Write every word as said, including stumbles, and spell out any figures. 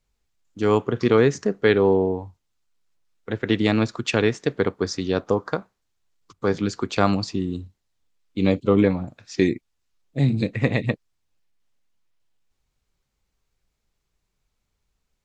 Yo prefiero este, pero preferiría no escuchar este, pero pues si ya toca, pues lo escuchamos y, y no hay problema. Sí.